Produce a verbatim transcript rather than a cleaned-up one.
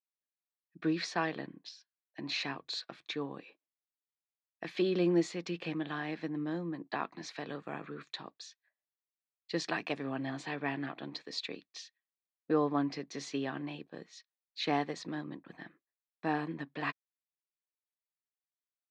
A brief silence, then shouts of joy. A feeling the city came alive in the moment darkness fell over our rooftops. Just like everyone else, I ran out onto the streets. We all wanted to see our neighbors, share this moment with them, burn the black